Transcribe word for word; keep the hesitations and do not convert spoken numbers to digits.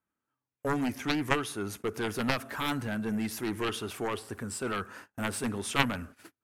Only three verses, but there's enough content in these three verses for us to consider in a single sermon.